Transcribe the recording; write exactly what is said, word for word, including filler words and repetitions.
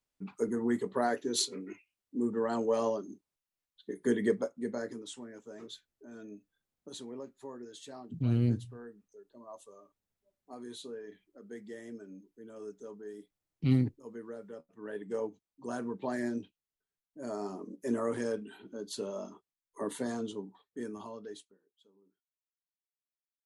a good week of practice and moved around well, and it's good to get back, get back in the swing of things. And listen, we look forward to this challenge by mm-hmm. Pittsburgh. They're coming off a, obviously a big game, and we know that they'll be mm-hmm. they'll be revved up and ready to go. Glad we're playing um, in Arrowhead. It's uh, our fans will be in the holiday spirit.